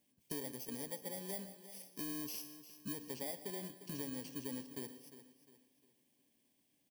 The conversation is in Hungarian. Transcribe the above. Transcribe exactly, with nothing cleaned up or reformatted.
Ténylegesen érdekelezzen, és jött az eltöröm tizennyolc tizenötkor.